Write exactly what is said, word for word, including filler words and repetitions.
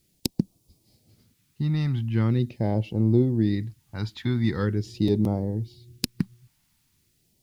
He names Johnny Cash and Lou Reed as two of the artists he admires.